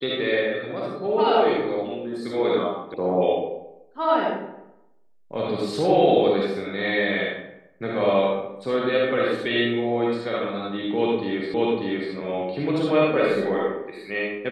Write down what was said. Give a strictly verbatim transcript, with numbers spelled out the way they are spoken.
てて、まず行動はい。力が本当にすごいなってと、はい。あとそうですね。なんか、それでやっぱりスペイン語を一から学んでいこうっていう、そうっていうその気持ちもやっぱりすごいですね。